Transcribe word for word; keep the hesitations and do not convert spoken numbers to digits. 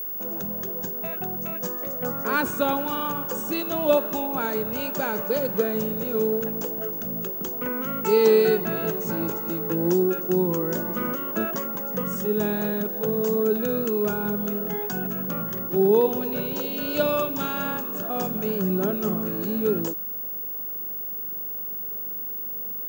A sọ wọ́n sínú okùn àìnígbàgbé gbẹ̀yìn ni o. Èmi ti fi gbogbo rẹ̀ sílẹ̀ f'Olúwa mi. Òun ni yóò máa tọ́ mi lọ́nà yìí o.